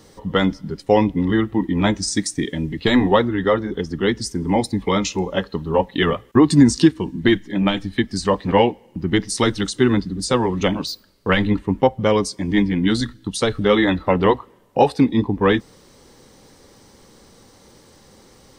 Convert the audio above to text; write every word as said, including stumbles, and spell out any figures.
band that formed in Liverpool in nineteen sixty and became widely regarded as the greatest and the most influential act of the rock era. Rooted in skiffle, beat and nineteen fifties rock and roll, the Beatles later experimented with several genres, ranging from pop ballads and Indian music to psychedelia and hard rock, often incorporating